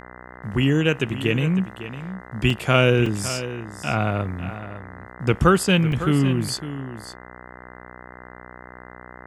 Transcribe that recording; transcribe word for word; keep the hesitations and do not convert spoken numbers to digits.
weird at the beginning, at the beginning because, because um, um, the person, the person who's, who's